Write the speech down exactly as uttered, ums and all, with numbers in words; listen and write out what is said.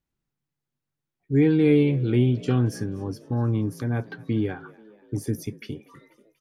Willie Lee Johnson was born in Senatobia, Mississippi.